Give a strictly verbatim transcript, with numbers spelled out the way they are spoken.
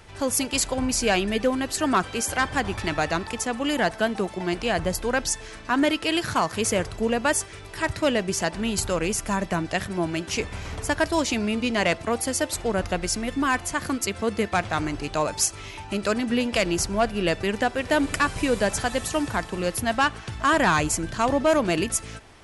ჰელსინკის კომისია იმედოვნებს, რომ აქტი სწრაფად იქნება დამტკიცებული, რადგან დოკუმენტი ადასტურებს ამერიკელი ხალხის ერთგულებას ქართველებისადმი ისტორიის გარდამტეხ მომენტში. საქართველოში მიმდინარე პროცესებს ყურადღების მიღმა არც სახელმწიფო დეპარტამენტი ტოვებს. ენტონი ბლინკენის მოადგილე პირდაპირ და მკაფიოდ აცხადებს, რომ ქართული ოცნება არაა ის მთავრობა, რომელიც